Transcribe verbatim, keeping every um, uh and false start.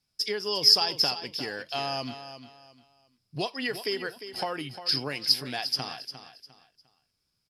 here's a little here's side a little topic side here. Um, um, what were your, what favorite, were your favorite party, party drinks from that time? time?